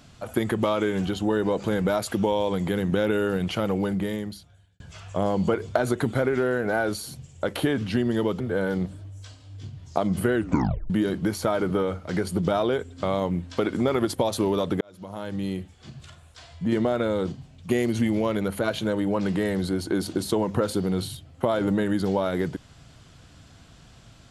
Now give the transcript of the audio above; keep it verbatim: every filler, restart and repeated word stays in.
I think about it and just worry about playing basketball and getting better and trying to win games. Um, but as a competitor and as a kid dreaming about, and I'm very be this side of the, I guess, the ballot. Um, but none of it's possible without the guys behind me. The amount of games we won and the fashion that we won the games is, is, is so impressive, and it's probably the main reason why I get the